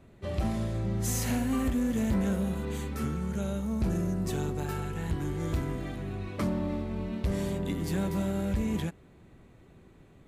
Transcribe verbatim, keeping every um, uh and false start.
사르르며 불어오는 저 바람을 잊어버리라.